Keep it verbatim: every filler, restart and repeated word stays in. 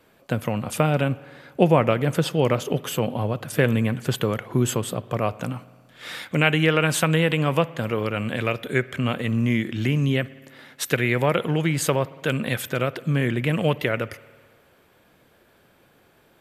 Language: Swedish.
från affären, och vardagen försvåras också av att fällningen förstör hushållsapparaterna. Och när det gäller en sanering av vattenrören eller att öppna en ny linje strävar Lovisa Vatten efter att möjligen åtgärda